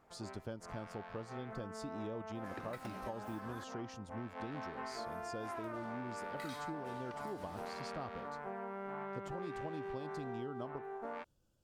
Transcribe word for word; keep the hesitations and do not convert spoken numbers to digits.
Defense Council President and C E O Gina McCarthy calls the administration's move dangerous and says they will use every tool in their toolbox to stop it. The twenty twenty planting year number